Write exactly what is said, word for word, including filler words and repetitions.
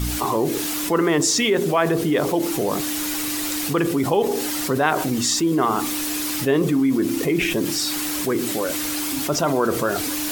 hope. What a man seeth, why doth he yet hope for? But if we hope for that we see not, then do we with patience wait for it. Let's have a word of prayer.